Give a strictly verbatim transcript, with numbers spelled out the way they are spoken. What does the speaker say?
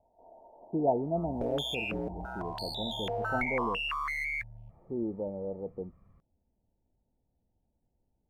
Sí, hay una manera de servir, sí, exactamente. Es cuando lo... Sí, bueno, de repente.